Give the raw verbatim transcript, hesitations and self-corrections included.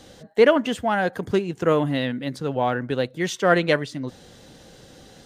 They don't just want to completely throw him into the water and be like, you're starting every single